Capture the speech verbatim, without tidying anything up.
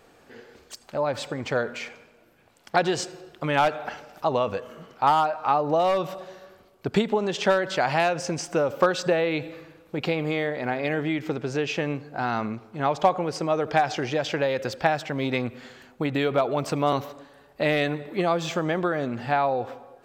at Life Spring Church. I just, I mean, I I love it. I I love the people in this church. I have since the first day we came here and I interviewed for the position. Um, you know, I was talking with some other pastors yesterday at this pastor meeting we do about once a month. And, you know, I was just remembering how